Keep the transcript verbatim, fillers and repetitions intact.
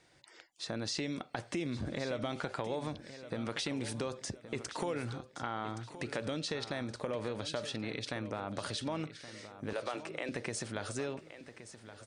שאנשים עטים אל הבנק הקרוב ומבקשים לפדות את כל הפיקדון שיש להם, את כל העובר ושב שיש להם בחשבון, ולבנק אין את הכסף להחזיר.